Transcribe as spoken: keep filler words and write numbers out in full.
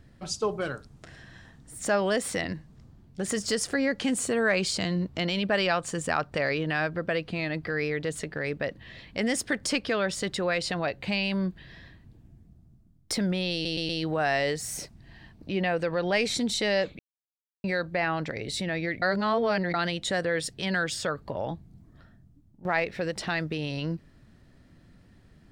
I'm still bitter. So listen, this is just for your consideration, and anybody else is out there. You know, everybody can agree or disagree, but in this particular situation, what came to me was, you know, the relationship, your boundaries. You know, you're all on each other's inner circle, right, for the time being.